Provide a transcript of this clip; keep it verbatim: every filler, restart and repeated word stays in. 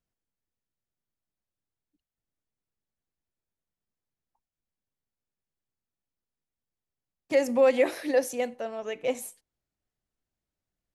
¿Qué es bollo? Lo siento, no sé qué es.